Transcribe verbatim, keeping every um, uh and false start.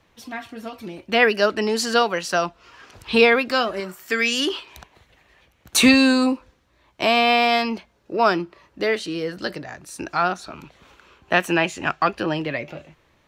Smash Bros. Ultimate. There we go. The news is over. So, here we go. In three, two, and one. There she is. Look at that. It's awesome. That's a nice Octoling that I put.